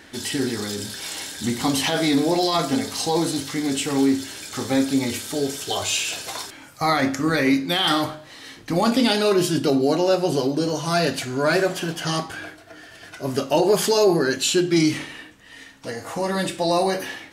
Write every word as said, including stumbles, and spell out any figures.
deteriorated. It becomes heavy and waterlogged and it closes prematurely, preventing a full flush. All right, great. Now, the one thing I noticed is the water level's a little high. It's right up to the top of the overflow where it should be like a quarter inch below it.